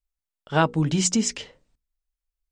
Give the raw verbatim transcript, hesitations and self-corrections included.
Rabulistisk.